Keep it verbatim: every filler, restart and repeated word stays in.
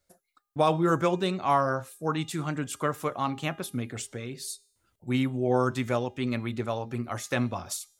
while we were building our forty-two hundred square foot on-campus makerspace, we were developing and redeveloping our STEM bus.